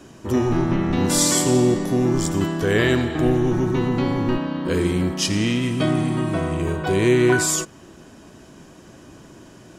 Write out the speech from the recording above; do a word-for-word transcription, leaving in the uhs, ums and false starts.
Dos sulcos do tempo em ti eu desço.